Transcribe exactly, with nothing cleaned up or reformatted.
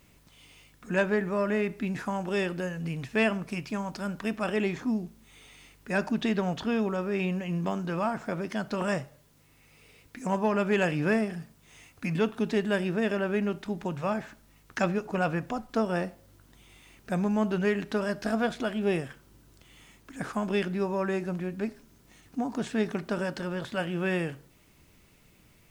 Puis la belle volée, puis une chambrère d'une ferme qui était en train de préparer les choux. Puis à côté d'entre eux, on avait une, une bande de vaches avec un tauret. Puis en bas, on avait la rivière. Puis de l'autre côté de la rivière, elle avait notre troupeau de vaches, qu'on n'avait pas de tauret. Puis à un moment donné, le tauret traverse la rivière. Puis la chambrère dit au volet, comme tu veux, mais comment que se fait que le tauret traverse la rivière?